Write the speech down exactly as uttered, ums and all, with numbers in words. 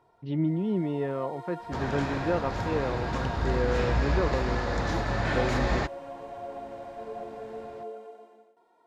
Je dis minuit, mais heu, en fait, c'est de vingt-deux heures après, heu, enfin, c'est, heu, deux heures dans le dans le musée.